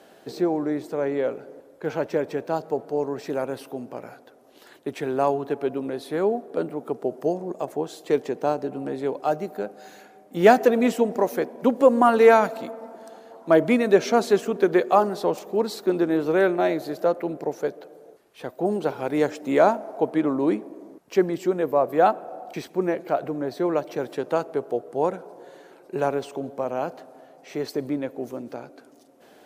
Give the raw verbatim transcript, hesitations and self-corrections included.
Dumnezeul lui Israel, că și-a cercetat poporul și l-a răscumpărat. Deci îl laude pe Dumnezeu pentru că poporul a fost cercetat de Dumnezeu. Adică i-a trimis un profet. După Maleachi, mai bine de șase sute de ani s-au scurs când în Israel n-a existat un profet. Și acum Zaharia știa, copilul lui, ce misiune va avea și spune că Dumnezeu l-a cercetat pe popor, l-a răscumpărat și este binecuvântat.